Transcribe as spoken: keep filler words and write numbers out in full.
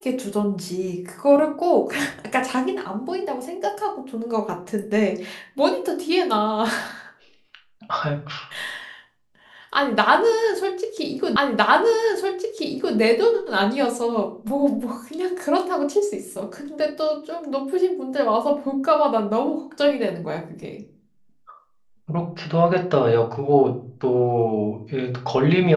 그게 주전지. 그거를 꼭, 그러니까 자기는 안 보인다고 생각하고 두는 것 같은데, 모니터 뒤에 나. 아이고, 아니, 나는 솔직히 이거, 아니, 나는 솔직히 이거 내 돈은 아니어서, 뭐, 뭐, 그냥 그렇다고 칠 수 있어. 근데 또 좀 높으신 분들 와서 볼까 봐 난 너무 걱정이 되는 거야, 그게. 그렇기도 하겠다. 야, 그거 또, 이 걸림이